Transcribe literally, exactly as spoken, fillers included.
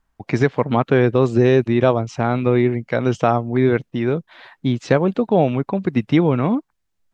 que ese formato de dos D, de ir avanzando, ir brincando, estaba muy divertido y se ha vuelto como muy competitivo, ¿no?